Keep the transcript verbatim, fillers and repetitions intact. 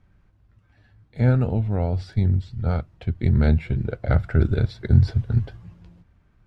Anne overall seems not to be mentioned after this incident.